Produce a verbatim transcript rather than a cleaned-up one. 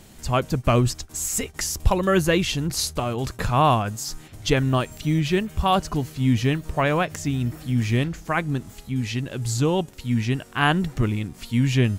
Type to boast six polymerization-styled cards. Gemnite Fusion, Particle Fusion, Prioxene Fusion, Fragment Fusion, Absorb Fusion, and Brilliant Fusion.